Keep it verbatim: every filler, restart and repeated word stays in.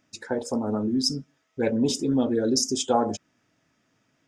von Analysen werden nicht immer realistisch dargestellt.